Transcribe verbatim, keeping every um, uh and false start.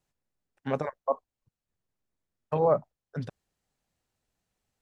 مثلا هو انت